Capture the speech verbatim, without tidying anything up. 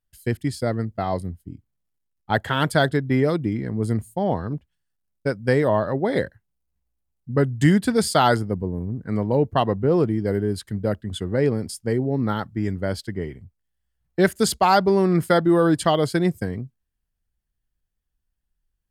fifty-seven thousand feet. I contacted D O D and was informed that they are aware. But due to the size of the balloon and the low probability that it is conducting surveillance, they will not be investigating. If the spy balloon in February taught us anything,